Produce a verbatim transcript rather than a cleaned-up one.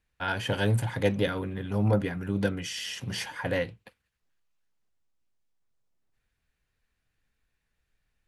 آه، شغالين في الحاجات دي، او ان اللي هم بيعملوه ده مش مش حلال.